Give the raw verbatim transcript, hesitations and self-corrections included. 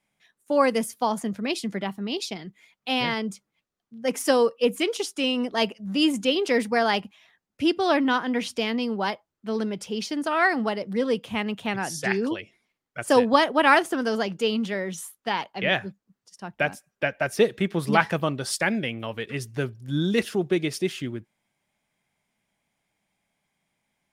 for this false information, for defamation. And yeah. like, so it's interesting, like these dangers where like people are not understanding what the limitations are and what it really can and cannot exactly. do. That's so it. what, what are some of those like dangers that I yeah. mean, just talked that's, about? That, that's it. People's yeah. lack of understanding of it is the literal biggest issue with